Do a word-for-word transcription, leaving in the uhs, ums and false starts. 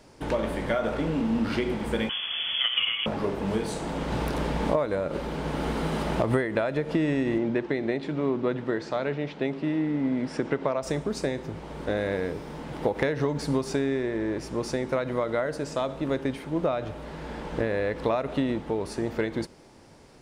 Qualificada, tem um jeito diferente de um jogo como esse? Olha, a verdade é que independente do, do adversário, a gente tem que se preparar cem por cento. É, qualquer jogo, se você, se você entrar devagar, você sabe que vai ter dificuldade. É, é claro que pô, você enfrenta o